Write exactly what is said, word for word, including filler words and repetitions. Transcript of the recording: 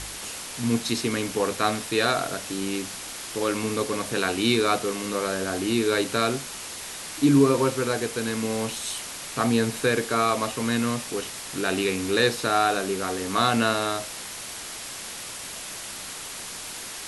muchísima importancia. Aquí todo el mundo conoce la liga, todo el mundo habla de la liga y tal. Y luego es verdad que tenemos también cerca, más o menos, pues la liga inglesa, la liga alemana.